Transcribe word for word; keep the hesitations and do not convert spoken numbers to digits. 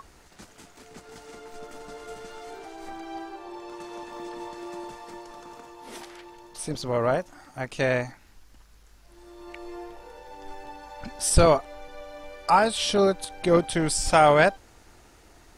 Seems about right. Okay. So I should go to Sauet